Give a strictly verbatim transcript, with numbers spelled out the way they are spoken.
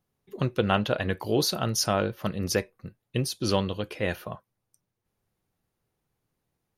und benannte eine große Anzahl von Insekten, insbesondere Käfer.